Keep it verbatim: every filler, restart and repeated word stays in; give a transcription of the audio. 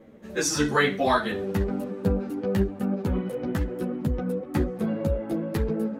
This is a great bargain.